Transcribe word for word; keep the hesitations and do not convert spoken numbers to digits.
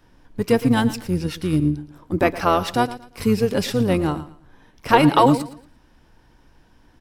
mit der Finanzkrise stehen. Und bei Karstadt kriselt es schon länger. Kein Aus...